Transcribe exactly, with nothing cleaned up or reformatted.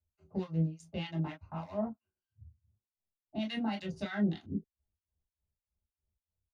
fully stand in my power and in my discernment.